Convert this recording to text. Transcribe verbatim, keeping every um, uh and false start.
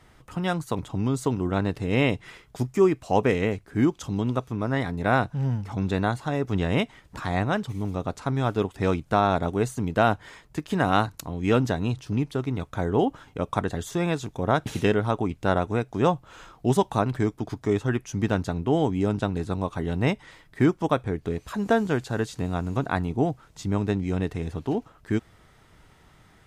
편향성, 전문성 논란에 대해 국교의 법에 교육 전문가뿐만 아니라 음. 경제나 사회 분야의 다양한 전문가가 참여하도록 되어 있다라고 했습니다. 특히나 위원장이 중립적인 역할로 역할을 잘 수행해 줄 거라 기대를 하고 있다라고 했고요. 오석환 교육부 국교의 설립 준비단장도 위원장 내정과 관련해 교육부가 별도의 판단 절차를 진행하는 건 아니고 지명된 위원에 대해서도 교육